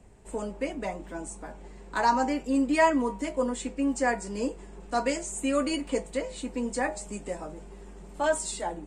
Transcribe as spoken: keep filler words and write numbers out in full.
PhonePe bank transfer. আর আমাদের ইন্ডিয়ার মধ্যে কোনো শিপিং চার্জ নেই, তবে সিওডির ক্ষেত্রে শিপিং চার্জ দিতে হবে। ফার্স্ট শাড়ি,